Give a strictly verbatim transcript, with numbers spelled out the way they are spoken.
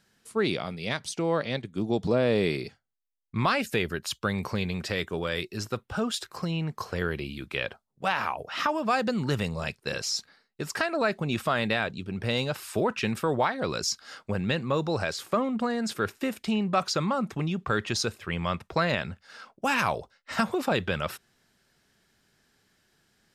Free on the App Store and Google Play. My favorite spring cleaning takeaway is the post-clean clarity you get. Wow, how have I been living like this? It's kind of like when you find out you've been paying a fortune for wireless, when Mint Mobile has phone plans for fifteen bucks a month when you purchase a three-month plan. Wow, how have I been a... F-